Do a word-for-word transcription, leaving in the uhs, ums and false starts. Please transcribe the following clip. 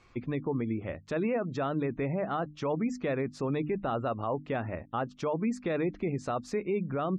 देखने को मिली है। चलिए अब जान लेते हैं आज चौबीस कैरेट सोने के ताजा भाव क्या है। आज चौबीस कैरेट के हिसाब से एक ग्राम